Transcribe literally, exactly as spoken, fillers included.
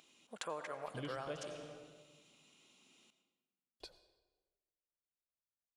What order and what liberality?